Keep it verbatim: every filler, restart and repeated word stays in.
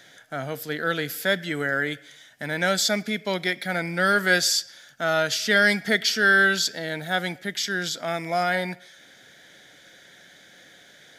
uh, hopefully early February. And I know some people get kind of nervous uh, sharing pictures and having pictures online.